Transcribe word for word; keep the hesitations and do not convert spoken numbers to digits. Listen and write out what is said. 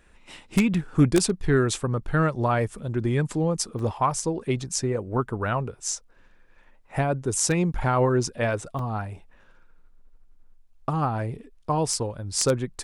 He who disappears from apparent life under the influence of the hostile agency at work around us had the same powers as I. I also am subject